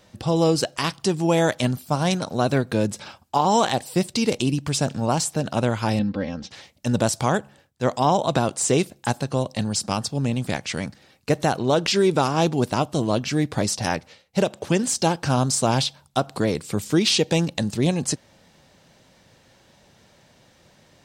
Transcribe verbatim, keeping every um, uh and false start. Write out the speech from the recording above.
Polos, activewear, and fine leather goods, all at fifty to eighty percent less than other high-end brands. And the best part? They're all about safe, ethical, and responsible manufacturing. Get that luxury vibe without the luxury price tag. Hit up quince.com slash upgrade for free shipping and three hundred sixty